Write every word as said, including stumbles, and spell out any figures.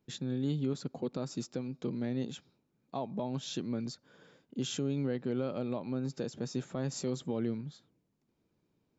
additionally use a quota system to manage outbound shipments issuing regular allotments that specify sales volumes